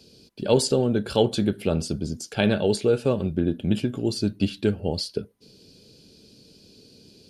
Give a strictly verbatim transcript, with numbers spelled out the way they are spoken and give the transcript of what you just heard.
Die ausdauernde krautige Pflanze besitzt keine Ausläufer und bildet mittelgroße, dichte Horste.